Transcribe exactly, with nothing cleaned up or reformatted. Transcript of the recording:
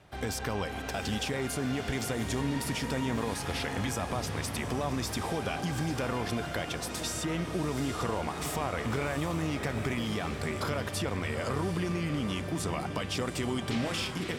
Escalade отличается непревзойденным сочетанием роскоши, безопасности, плавности хода и внедорожных качеств. Семь уровней хрома, фары граненые как бриллианты. Характерные рубленые линии кузова подчеркивают мощь и